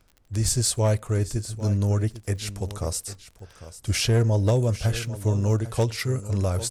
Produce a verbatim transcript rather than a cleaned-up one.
This is why I created the Nordic Edge podcast, to share my love and passion for Nordic culture and lifestyle.